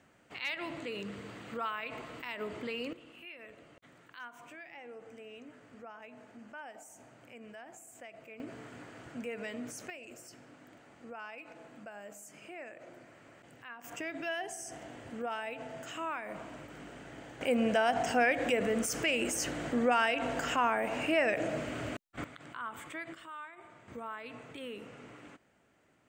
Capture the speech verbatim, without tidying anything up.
Aeroplane. Write aeroplane here. After aeroplane, write bus in the second given space. Write bus here. After bus, write car in the third given space. Write car here. After car, write day